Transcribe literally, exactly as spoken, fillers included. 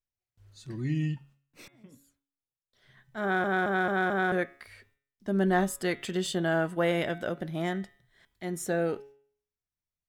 Sweet. Uh, the monastic tradition of way of the open hand. And so